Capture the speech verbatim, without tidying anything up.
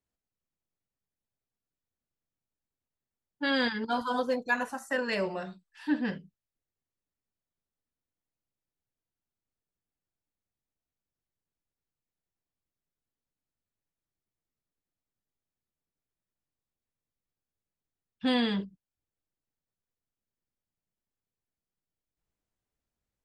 Hum, não vamos entrar nessa celeuma. Hum,